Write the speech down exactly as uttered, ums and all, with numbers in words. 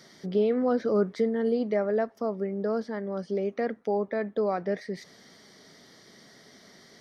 The game was originally developed for Windows and was later ported to other systems.